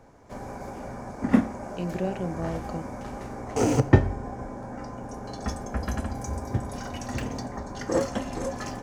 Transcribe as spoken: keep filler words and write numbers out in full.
Игра рыбалка.